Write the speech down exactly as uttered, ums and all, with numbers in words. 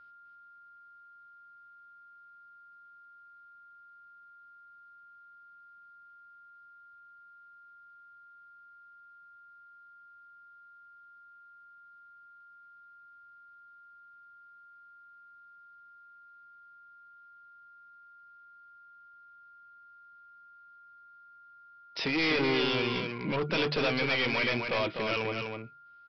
Sí, el- me gusta el hecho también de que mueren todos al final, weón.